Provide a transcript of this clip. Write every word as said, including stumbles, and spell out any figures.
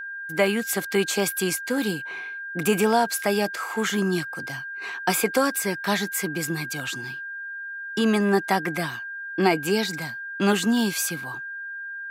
сдаются в той части истории, где дела обстоят хуже некуда, а ситуация кажется безнадежной. Именно тогда надежда нужнее всего.